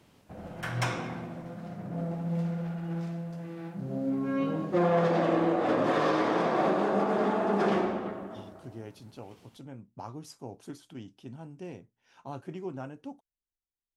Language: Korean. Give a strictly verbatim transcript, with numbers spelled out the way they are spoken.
아, 그게 진짜 어- 어쩌면 막을 수가 없을 수도 있긴 한데, 아, 그리고 나는 또